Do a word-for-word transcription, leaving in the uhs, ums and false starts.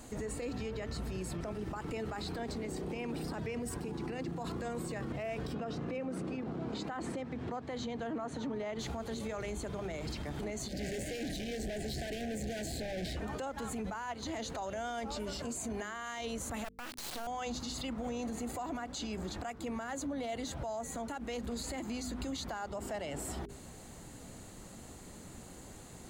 dezesseis dias de ativismo. Estamos batendo bastante nesse tema. Sabemos que de grande importância é que nós temos que estar sempre protegendo as nossas mulheres contra a violência doméstica. Nesses dezesseis dias nós estaremos em ações, em tantos em bares, restaurantes, em sinais, repartições, distribuindo os informativos para que mais mulheres possam saber do serviço que o Estado oferece.